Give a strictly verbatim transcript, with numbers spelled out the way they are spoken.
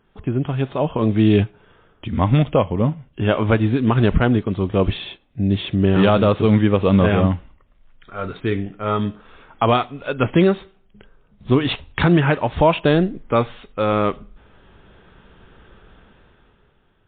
Die sind doch jetzt auch irgendwie... Die machen noch Dach, oder? Ja, weil die sind, machen ja Prime League und so, glaube ich, nicht mehr. Ja, da ist so irgendwie was anderes, ja. ja. ja deswegen. Ähm, aber das Ding ist, so ich kann mir halt auch vorstellen, dass äh,